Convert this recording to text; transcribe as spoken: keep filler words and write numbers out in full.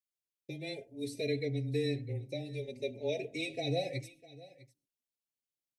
तो मैं उस तरह के बंदे ढूंढता हूँ जो मतलब, और एक आधा